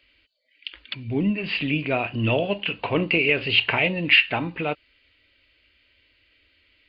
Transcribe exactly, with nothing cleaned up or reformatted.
Bundesliga Nord konnte er sich keinen Stammplatz